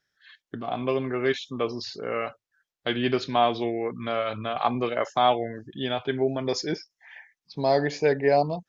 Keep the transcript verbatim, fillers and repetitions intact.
wie bei anderen Gerichten, dass es äh, halt jedes Mal so eine, eine andere Erfahrung, je nachdem, wo man das isst. Das mag ich sehr gerne.